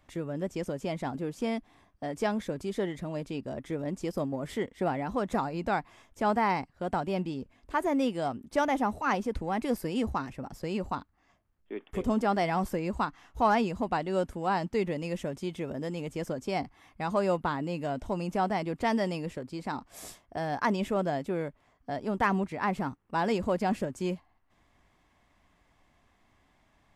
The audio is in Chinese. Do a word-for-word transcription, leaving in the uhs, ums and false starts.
指纹的解锁键上，就是先呃将手机设置成为这个指纹解锁模式，是吧？然后找一段胶带和导电笔，它在那个胶带上画一些图案，这个随意画是吧？随意画。普通胶带，然后随意画，画完以后把这个图案对准那个手机指纹的那个解锁键，然后又把那个透明胶带就粘在那个手机上，呃，按您说的，就是呃用大拇指按上，完了以后将手机